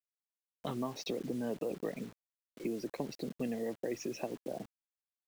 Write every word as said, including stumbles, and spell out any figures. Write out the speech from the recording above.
A master at the Nürburgring, he was a constant winner of races held there.